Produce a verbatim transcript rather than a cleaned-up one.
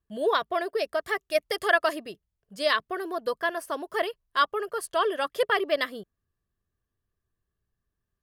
ମୁଁ ଆପଣଙ୍କୁ ଏକଥା କେତେ ଥର କହିବି ଯେ ଆପଣ ମୋ ଦୋକାନ ସମ୍ମୁଖରେ ଆପଣଙ୍କ ଷ୍ଟଲ୍ ରଖିପାରିବେ ନାହିଁ?